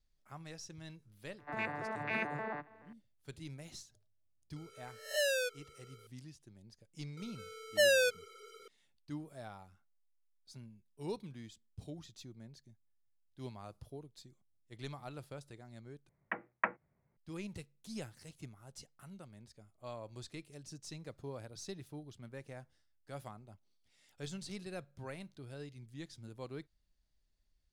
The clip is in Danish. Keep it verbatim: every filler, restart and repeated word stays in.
ham er simpelthen valgt på, det skal jeg mm. Fordi Mads, du er et af de vildeste mennesker i min lille verden. Du er sådan åbenlyst positiv menneske. Du er meget produktiv. Jeg glemmer aldrig første gang, jeg mødte dig. Du er en, der giver rigtig meget til andre mennesker, og måske ikke altid tænker på at have dig selv i fokus, men hvad kan jeg gøre for andre? Og jeg synes, hele det der brand, du havde i din virksomhed, hvor du ikke